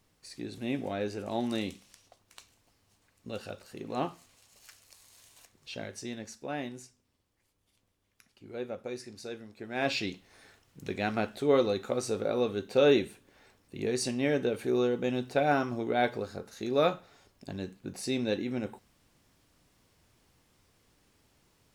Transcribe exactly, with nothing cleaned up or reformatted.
Excuse me, why is it only lechatchila? Sharatzian explains, Kiroi v'aposkim soivrim kirashi, v'gam hatur loikosav ela v'toiv, v'yoser nir da afilu Rabbeinu Tam hu rak lechatchila, and it would seem that even a